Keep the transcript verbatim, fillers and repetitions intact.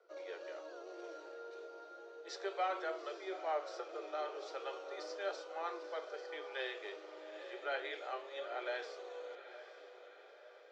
दिया गया। इसके बाद जब नबी पाक सल्लल्लाहु अलैहि वसल्लम तीसरे आसमान पर तशरीफ ले गए, जिब्राईल अमीन अलैहि